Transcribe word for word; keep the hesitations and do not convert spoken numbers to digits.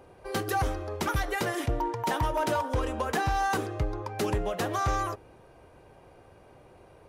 Don't worry about that. Worry about that.